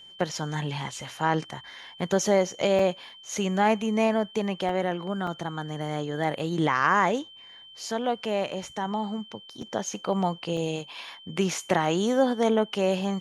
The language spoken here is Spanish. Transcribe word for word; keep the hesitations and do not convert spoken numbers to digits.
personas les hace falta. Entonces, eh, si no hay dinero, tiene que haber alguna otra manera de ayudar. Y la hay, solo que estamos un poquito así como que distraídos de lo que es en